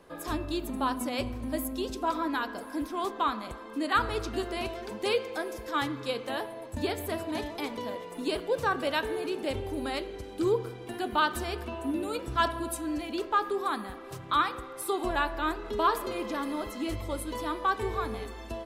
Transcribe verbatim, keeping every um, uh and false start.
Ցանկից բացեք հսկիչ վահանակը Control Panel, նրա մեջ գտեք Date and Time կետը և սեղմեք Enter։ Երկու տարբերակների դեպքում էլ դուք կբացեք նույն հատկությունների պատուհանը, այն սովորական բազմեջանոց երկխոսության պատուհան է։